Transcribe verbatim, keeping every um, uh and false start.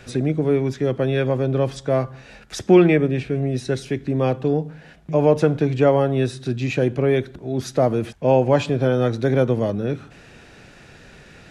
Sejmiku Wojewódzkiego pani Ewa Wędrowska. Wspólnie byliśmy w Ministerstwie Klimatu. Owocem tych działań jest dzisiaj projekt ustawy o właśnie terenach zdegradowanych.